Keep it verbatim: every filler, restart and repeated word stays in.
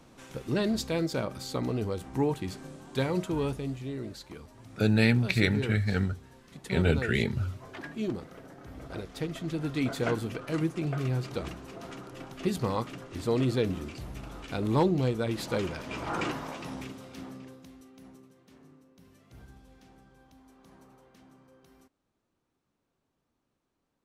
But Len stands out as someone who has brought his down-to-earth engineering skill. The name came to him in a dream. Humor and attention to the details of everything he has done. His mark is on his engines, and long may they stay that way.